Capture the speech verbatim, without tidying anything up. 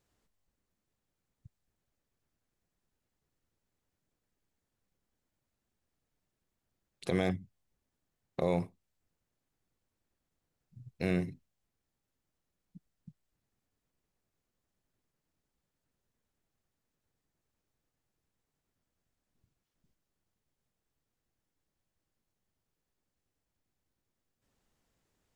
تمام. اه. امم.